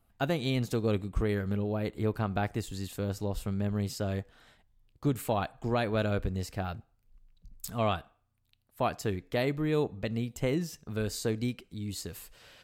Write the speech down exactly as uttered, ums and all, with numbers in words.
I think Ian's still got a good career at middleweight. He'll come back. This was his first loss from memory, so good fight. Great way to open this card. All right, fight two. Gabriel Benitez versus Sodiq Yusuff.